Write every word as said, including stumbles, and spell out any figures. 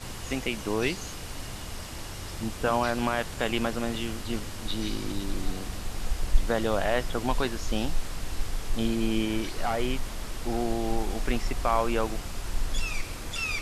trinta e dois. Então era numa época ali mais ou menos de, de, de, de Velho Oeste, alguma coisa assim. E aí o, o principal e algo